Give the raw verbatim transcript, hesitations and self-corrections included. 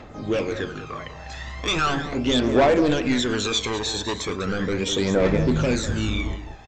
relatively bright. Anyhow, again, why do we not use a resistor? This is good to remember, just so you know, again, because the